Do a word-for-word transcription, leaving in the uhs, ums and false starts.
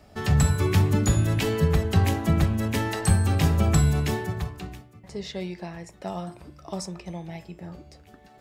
To show you guys the awesome Ken on Maggie belt.